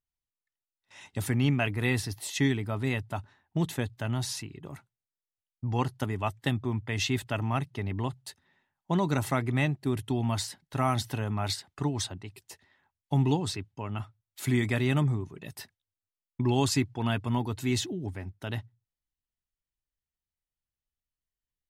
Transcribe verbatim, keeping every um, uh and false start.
Jag förnimmer gräsets kyliga veta mot fötternas sidor. Borta vid vattenpumpen skiftar marken i blått och några fragment ur Thomas Tranströmers prosadikt om blåsipporna flyger genom huvudet. Blåsipporna är på något vis oväntade.